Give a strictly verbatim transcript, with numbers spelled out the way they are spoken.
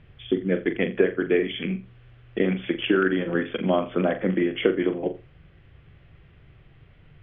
significant degradation in security in recent months, and that can be attributable